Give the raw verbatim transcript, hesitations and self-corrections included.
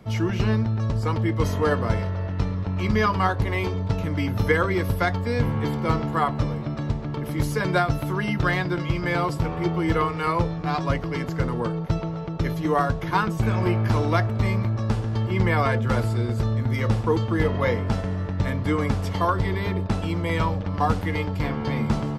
Intrusion, some people swear by it. Email marketing can be very effective if done properly. If you send out three random emails to people you don't know, not likely it's going to work. If you are constantly collecting email addresses in the appropriate way and doing targeted email marketing campaigns,